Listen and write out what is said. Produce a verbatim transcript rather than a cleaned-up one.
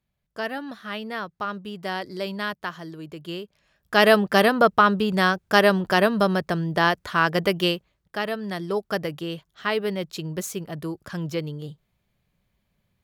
ꯀꯔꯝ ꯍꯥꯏꯅ ꯄꯥꯝꯕꯤꯗ ꯂꯥꯏꯅꯥ ꯇꯥꯍꯜꯂꯣꯏꯗꯒꯦ, ꯀꯔꯝ ꯀꯔꯝꯕ ꯄꯥꯝꯕꯤꯅ ꯀꯔꯝ ꯀꯔꯝꯕ ꯃꯇꯝꯗ ꯊꯥꯒꯗꯒꯦ, ꯀꯔꯝꯅ ꯂꯣꯛꯀꯗꯒꯦ ꯍꯥꯏꯕꯅꯆꯤꯡꯕꯁꯤꯡ ꯑꯗꯨ ꯈꯪꯖꯅꯤꯡꯢ꯫